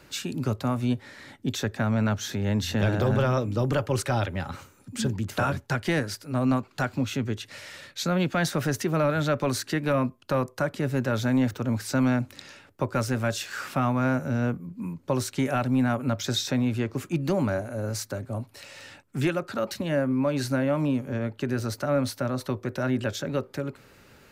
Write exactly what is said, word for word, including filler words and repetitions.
Ci gotowi i czekamy na przyjęcie. Jak dobra, dobra polska armia przed bitwą. Tak, tak jest. No, no, tak musi być. Szanowni Państwo, Festiwal Oręża Polskiego to takie wydarzenie, w którym chcemy pokazywać chwałę y, polskiej armii na, na przestrzeni wieków i dumę y, z tego. Wielokrotnie moi znajomi, y, kiedy zostałem starostą, pytali, dlaczego tylko